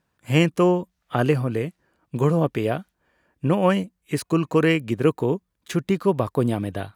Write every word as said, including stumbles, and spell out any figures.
ᱦᱮᱸᱛᱚ ᱟᱞᱮ ᱦᱚᱸᱞᱮ ᱜᱚᱲᱚ ᱟᱯᱮᱭᱟ᱾ ᱱᱚᱜᱼᱚᱭ ᱤᱥᱠᱩᱞ ᱠᱚᱨᱮ ᱜᱤᱫᱽᱨᱟᱹ ᱠᱚ ᱪᱷᱩᱴᱤ ᱠᱚ ᱵᱟᱠᱚ ᱧᱟᱢ ᱮᱫᱟ᱾